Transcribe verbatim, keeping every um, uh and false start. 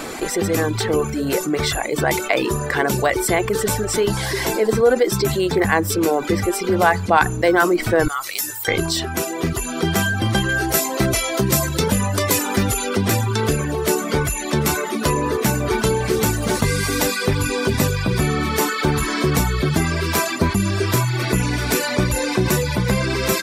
mixes it until the mixture is like a kind of wet sand consistency. If it's a little bit sticky, you can add some more biscuits if you like, but they normally firm up in the fridge.